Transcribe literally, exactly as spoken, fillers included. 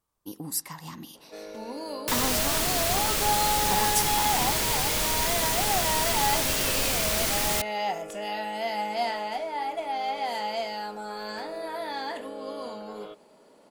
úskaliami.